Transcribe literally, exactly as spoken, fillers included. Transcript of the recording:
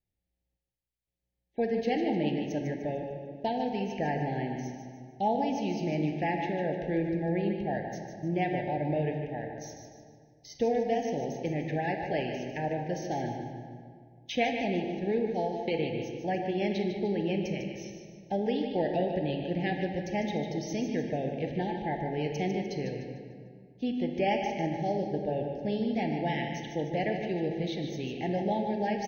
For the general maintenance of your boat, follow these guidelines. Always use manufacturer-approved marine parts, never automotive parts. Store vessels in a dry place out of the sun. Check any through-hull fittings, like the engine cooling intakes. A leak or opening could have the potential to sink your boat if not properly attended to. Keep the decks and hull of the boat cleaned and waxed for better fuel efficiency and a longer lifespan.